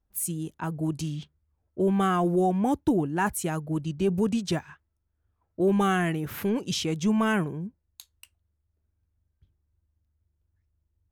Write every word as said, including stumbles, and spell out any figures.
Ti Agodi, o máa wọ mọ́tò láti Agodi dé Bódìjà, o máa rìn fún ìṣẹ́jú márùn-ún.